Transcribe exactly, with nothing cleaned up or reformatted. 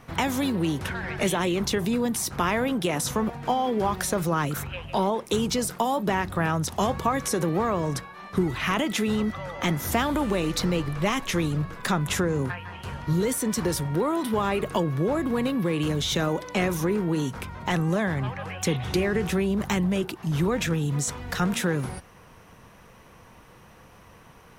Every week, as I interview inspiring guests from all walks of life, all ages, all backgrounds, all parts of the world, who had a dream and found a way to make that dream come true. Listen to this worldwide award-winning radio show every week and learn to dare to dream and make your dreams come true.